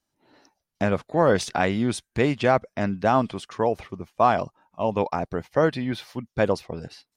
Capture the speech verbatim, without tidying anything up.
And of course, I use page up and down to scroll through the file, although I prefer to use foot pedals for this.